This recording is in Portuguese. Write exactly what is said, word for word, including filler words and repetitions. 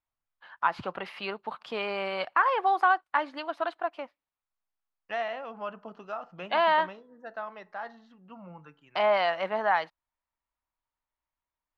Acho que eu prefiro porque... Ah, eu vou usar as línguas todas pra quê? É, eu moro em Portugal, se bem que é. Aqui também já tá uma metade do mundo aqui, né? É, é verdade.